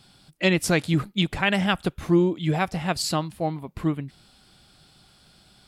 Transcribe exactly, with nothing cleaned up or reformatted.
and it's like you you kind of have to prove, you have to have some form of a proven